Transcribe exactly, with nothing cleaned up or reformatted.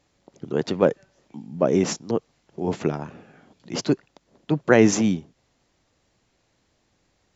no actually but but it's not worth lah it's too too pricey